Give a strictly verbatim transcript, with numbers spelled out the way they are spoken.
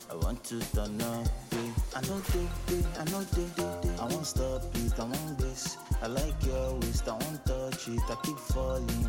I want to turn up, eh. I know day, day, I know day, day, day. I won't stop it, I won't waste. I like your waist, I won't touch it. I keep falling,